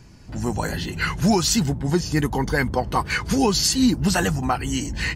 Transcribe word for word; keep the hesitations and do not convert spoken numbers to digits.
Vous pouvez voyager. Vous aussi, vous pouvez signer des contrats importants. Vous aussi, vous allez vous marier.